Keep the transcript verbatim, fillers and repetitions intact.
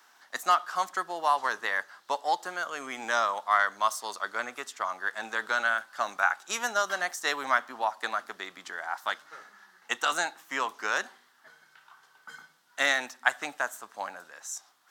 It's not comfortable while we're there, but ultimately we know our muscles are going to get stronger and they're going to come back. Even though the next day we might be walking like a baby giraffe. Like, it doesn't feel good. And I think that's the point of this.